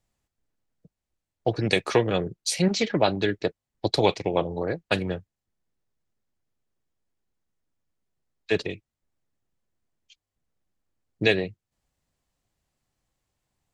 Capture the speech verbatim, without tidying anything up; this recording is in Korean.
어, 근데 그러면 생지를 만들 때 버터가 들어가는 거예요? 아니면, 네네. 네네.